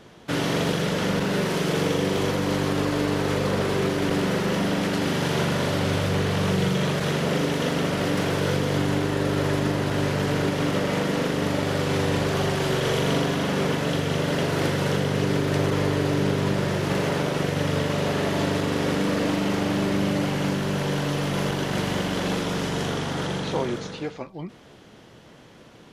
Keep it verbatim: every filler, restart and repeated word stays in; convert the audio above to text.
So, jetzt hier von unten